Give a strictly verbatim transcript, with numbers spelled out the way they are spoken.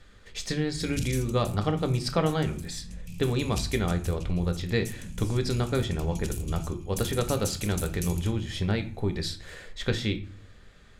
失恋する理由がなかなか見つからないのです。でも今好きな相手は友達で、特別仲良しなわけでもなく、私がただ好きなだけの成就しない恋です。しかし